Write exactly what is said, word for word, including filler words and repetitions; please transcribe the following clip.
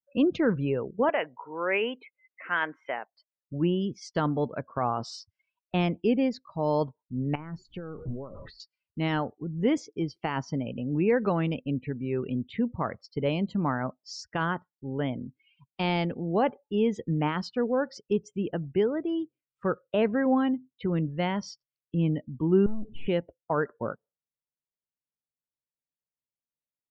interview. What a great concept we stumbled across, and it is called Masterworks. Now, this is fascinating. We are going to interview in two parts, today and tomorrow, Scott Lynn. And what is Masterworks? It's the ability for everyone to invest in blue chip artwork.